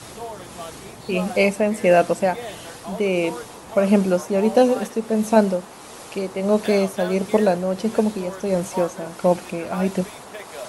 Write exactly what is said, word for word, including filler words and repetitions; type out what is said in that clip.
Sí, esa ansiedad, o sea, de, por ejemplo, si ahorita estoy pensando que tengo que salir por la noche, es como que ya estoy ansiosa, como que, ay, te-